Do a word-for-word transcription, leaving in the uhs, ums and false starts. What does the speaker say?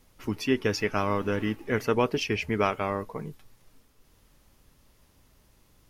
فوتی کسی قرار دارید ارتباط چشمی برقرار کنید.